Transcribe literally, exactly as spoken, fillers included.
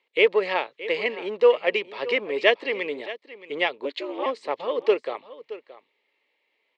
ᱮ ᱵᱚᱭᱦᱟ, ᱛᱮᱦᱮᱧ ᱤᱧ ᱫᱚ ᱟᱹᱰᱤ ᱵᱷᱟᱜᱮ ᱢᱮᱡᱟᱡ ᱨᱮ ᱢᱤᱱᱟᱹᱧᱟ᱾ ᱤᱧᱟᱹᱜ ᱜᱩᱪᱩ ᱦᱚᱸ ᱥᱟᱯᱷᱟ ᱩᱛᱟᱹᱨ ᱠᱟᱢ᱾